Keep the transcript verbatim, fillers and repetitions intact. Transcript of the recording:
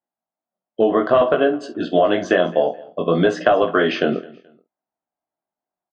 Overconfidence is one example of a miscalibration.